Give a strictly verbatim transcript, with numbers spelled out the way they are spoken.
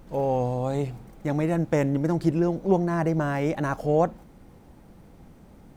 โอ้ยยังไม่ได้เป็นยังไม่ต้องคิดเรื่องล่วงหน้าได้ไหมอนาคต